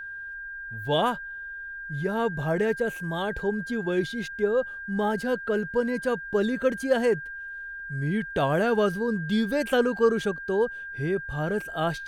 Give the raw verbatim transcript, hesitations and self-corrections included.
व्वा! या भाड्याच्या स्मार्ट होमची वैशिष्ट्यं माझ्या कल्पनेच्या पलीकडची आहेत. मी टाळ्या वाजवून दिवे चालू करू शकतो हे फारच आश्चर्यकारक आहे.